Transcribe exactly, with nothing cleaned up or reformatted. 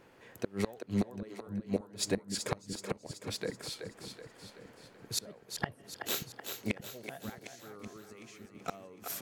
The result of more labor and more mistakes causes countless mistakes. So, yeah, the whole fracturization of